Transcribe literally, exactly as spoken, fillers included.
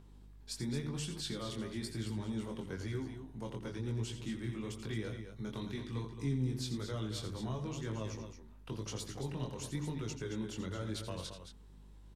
Στην έκδοση της σειράς μεγίστης Μονής Βατοπεδίου, Βατοπεδινή Μουσική Βίβλος τρία, με τον τίτλο «Ύμνοι της Μεγάλης Εβδομάδος», διαβάζω το δοξαστικό των αποστήχων του Εσπερινού της Μεγάλης Παρασκευής.